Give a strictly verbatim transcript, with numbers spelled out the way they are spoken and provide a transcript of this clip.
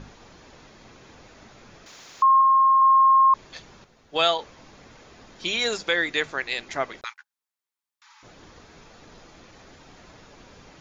Well, he is very different in Tropic Thunder.